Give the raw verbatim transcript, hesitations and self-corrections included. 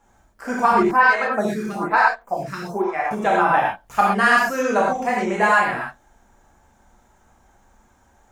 คือความผิดพลาดเนี่ยมันคือความผิดพลาดของทางคุณไงคุณจะมาแบบทำหน้าซื่อแล้วพูดแค่นี้ไม่ได้นะ